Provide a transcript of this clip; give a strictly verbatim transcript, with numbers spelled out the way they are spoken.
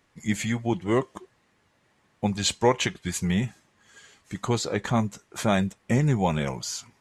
if you would work on this project with me, because I can't find anyone else